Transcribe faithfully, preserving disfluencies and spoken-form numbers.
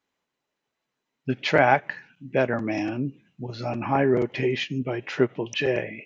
The track "Better Man" was on high rotation by Triple J.